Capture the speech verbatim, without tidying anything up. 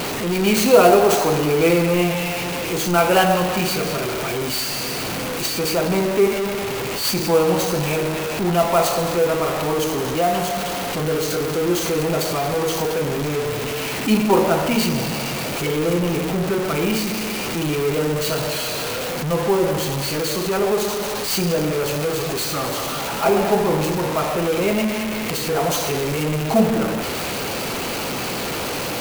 El inicio de diálogos con el E L N es una gran noticia para el país, especialmente si podemos tener una paz completa para todos los colombianos, donde los territorios queden en las manos de los cooperativos. Importantísimo que el E L N le cumpla el país y libere a Dina Sánchez. No podemos iniciar estos diálogos sin la liberación de los secuestrados. Hay un compromiso por parte del E L N que esperamos que el E L N cumpla.